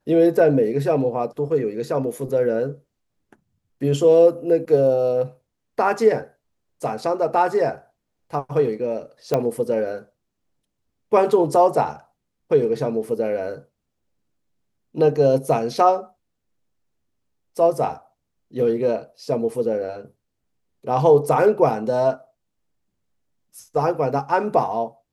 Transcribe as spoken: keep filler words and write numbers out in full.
因为在每一个项目的话，都会有一个项目负责人，比如说那个搭建，展商的搭建，他会有一个项目负责人，观众招展会有个项目负责人，那个展商招展有一个项目负责人，然后展馆的展馆的安保